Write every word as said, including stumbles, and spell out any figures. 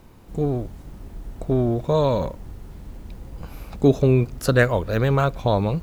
กูกูก็กูคงแสดงออกได้ไม่มากพอมั้ง